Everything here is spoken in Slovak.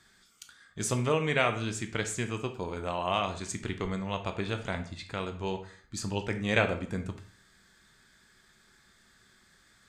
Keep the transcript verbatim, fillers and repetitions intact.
Ja som veľmi rád, že si presne toto povedala a že si pripomenula pápeža Františka, lebo by som bol tak nerad, aby tento